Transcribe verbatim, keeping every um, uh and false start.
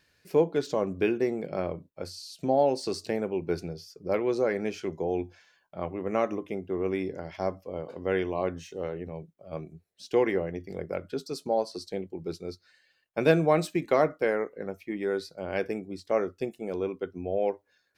Focused on building a, a small sustainable business. That was our initial goal. Uh, we were not looking to really uh, have a, a very large, uh, you know, um, story or anything like that. Just a small sustainable business. And then once we got there in a few years, uh, I think we started thinking a little bit more.